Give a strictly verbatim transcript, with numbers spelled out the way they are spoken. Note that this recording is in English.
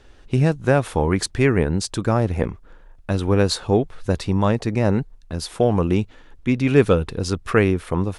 He had therefore experience to guide him, as well as hope that he might again, as formerly, be delivered as a prey from the